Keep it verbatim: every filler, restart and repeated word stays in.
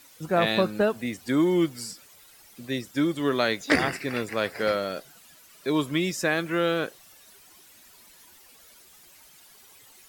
Just got and fucked up. These dudes, these dudes were like asking us like, uh, it was me, Sandra.